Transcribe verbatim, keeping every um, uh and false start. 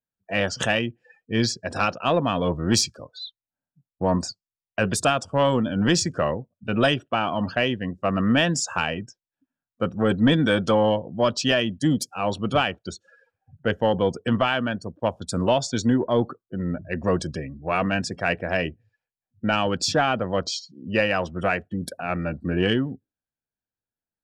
E S G is, het gaat allemaal over risico's. Want er bestaat gewoon een risico, de leefbare omgeving van de mensheid, dat wordt minder door wat jij doet als bedrijf. Dus bijvoorbeeld environmental profit and loss is nu ook een, een grote ding. Waar mensen kijken, hey, nou het schade wat jij als bedrijf doet aan het milieu,